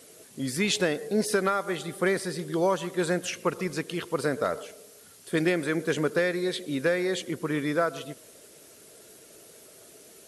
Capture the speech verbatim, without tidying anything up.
Existem insanáveis diferenças ideológicas entre os partidos aqui representados. Defendemos em muitas matérias, ideias e prioridades diferentes.